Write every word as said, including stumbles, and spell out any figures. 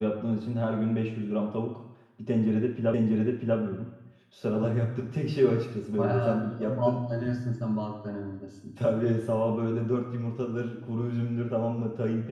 yaptığımız için her gün beş yüz gram tavuk, bir tencerede pilav, tencerede pilav yiyorum. Şu sıralar yaptığım tek şey o açıkçası. Böyle sen Bayağı yaptın. balıklanıyorsun sen balık dönemindesin. Tabii sabah böyle dört yumurtadır, kuru üzümdür, tamam mı? Tahin